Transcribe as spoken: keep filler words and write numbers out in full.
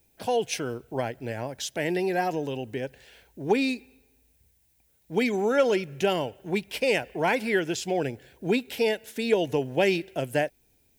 culture right now, expanding it out a little bit, we, we really don't, we can't, right here this morning, we can't feel the weight of that